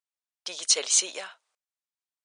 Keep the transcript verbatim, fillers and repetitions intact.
digitalisere